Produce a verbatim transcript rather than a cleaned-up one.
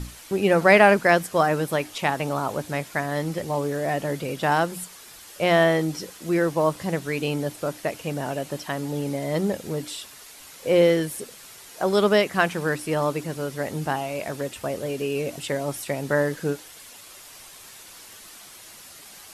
You know, right out of grad school, I was like chatting a lot with my friend while we were at our day jobs. And we were both kind of reading this book that came out at the time, Lean In, which is a little bit controversial because it was written by a rich white lady, Sheryl Strandberg, who